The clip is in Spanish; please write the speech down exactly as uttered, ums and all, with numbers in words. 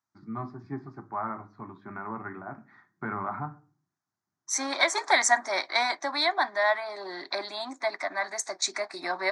No sé si eso se pueda solucionar o arreglar, pero ajá. Sí, es interesante. Eh, te voy a mandar el el link del canal de esta chica que yo veo.